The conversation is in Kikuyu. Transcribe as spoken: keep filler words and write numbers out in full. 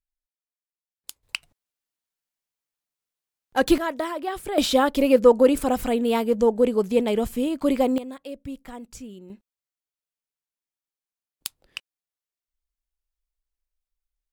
Kiganda gĩa Fresha kĩrĩ Gĩthũngũri barabara-inĩ ya Gĩthũngũri gũthiĩ Nairobi kũrigania na A P Canteen.